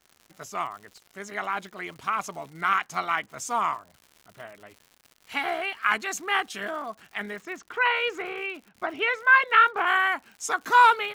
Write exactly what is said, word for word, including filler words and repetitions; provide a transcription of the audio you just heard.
the song. It's physiologically impossible not to like the song, apparently. Hey, I just met you, and this is crazy, but here's my number, so call me